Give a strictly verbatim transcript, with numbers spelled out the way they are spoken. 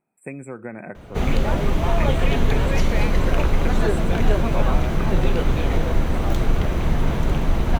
things are going to occur.